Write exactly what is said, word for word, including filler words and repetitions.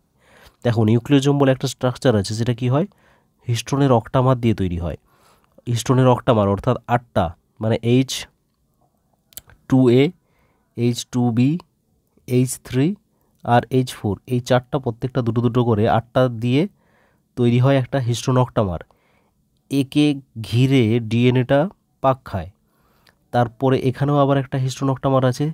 দেখো নিউক্লিওজোম বলে একটা স্ট্রাকচার আছে, সেটা কি হয়, হিস্টোনের অক্টামার দিয়ে তৈরি হয়। হিস্টোনের অক্টামার অর্থাৎ আটটা, মানে এইচ টু এ, H two B, H three আর এইচ ফোর, এই চারটা প্রত্যেকটা দুটো দুটো করে আটটা দিয়ে তৈরি হয় একটা হিস্টোন অক্টামার। একে ঘিরে ডিএনএটা পাক খায়। তারপরে এখানেও আবার একটা হিস্টোন অক্টামার আছে,